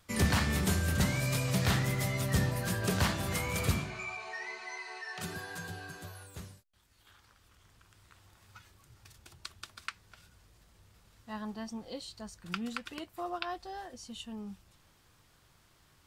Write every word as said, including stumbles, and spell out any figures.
Währenddessen ich das Gemüsebeet vorbereite, ist hier schon